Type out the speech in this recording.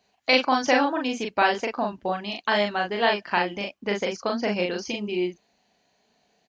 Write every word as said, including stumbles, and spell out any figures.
El consejo municipal se compone, además del alcalde, de seis consejeros sin